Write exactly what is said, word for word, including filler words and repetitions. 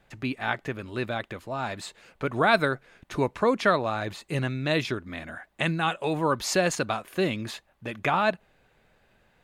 to be active and live active lives, but rather to approach our lives in a measured manner and not over-obsess about things that God